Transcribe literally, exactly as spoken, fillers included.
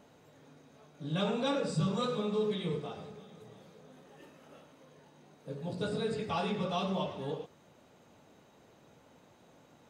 लंगर जरूरतमंदों के लिए होता है। एक मुख्तसर इसकी तारीफ बता दूं आपको।